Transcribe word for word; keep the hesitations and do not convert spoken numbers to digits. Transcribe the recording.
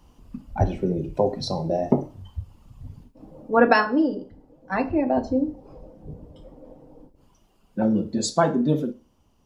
I just really need to focus on that. What about me? I care about you. Now look, despite the different